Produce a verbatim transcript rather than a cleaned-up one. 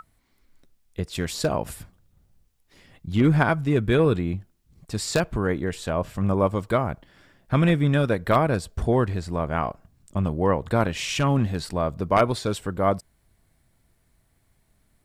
It's yourself. You have the ability to separate yourself from the love of God. How many of you know that God has poured his love out on the world? God has shown his love. The Bible says for God